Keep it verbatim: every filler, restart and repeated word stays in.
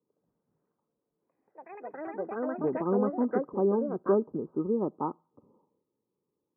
Dans un instant, cette croyance du ciel qui ne s'ouvrirait pas,